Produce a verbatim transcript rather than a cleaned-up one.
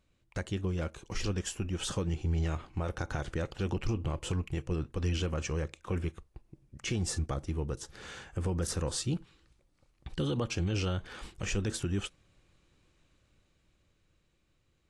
takiego jak Ośrodek Studiów Wschodnich imienia Marka Karpia, którego trudno absolutnie podejrzewać o jakikolwiek cień sympatii wobec, wobec Rosji, to zobaczymy, że Ośrodek Studiów